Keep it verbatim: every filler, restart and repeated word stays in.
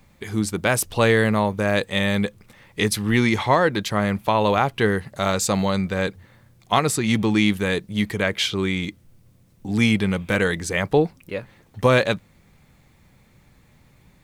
who's the best player and all of that. And it's really hard to try and follow after uh, someone that honestly you believe that you could actually lead in a better example. Yeah. But at